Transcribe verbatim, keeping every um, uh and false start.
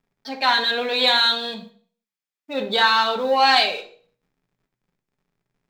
ราชการนะรู้หรือยังหยุดยาวด้วย